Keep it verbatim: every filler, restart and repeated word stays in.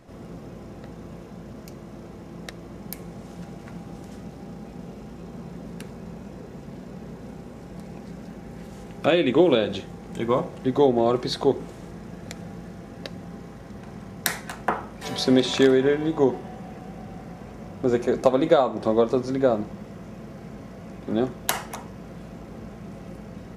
Aí, ligou o L E D. Ligou? Ligou, uma hora piscou. Tipo, você mexeu ele, ele ligou. Mas é que tava ligado, então agora tá desligado. Entendeu?